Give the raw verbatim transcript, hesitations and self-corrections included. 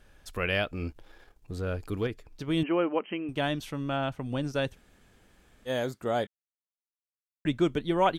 spread out, and it was a good week. Did we enjoy watching games from uh, from Wednesday? Yeah, it was great. Pretty good, but you're right.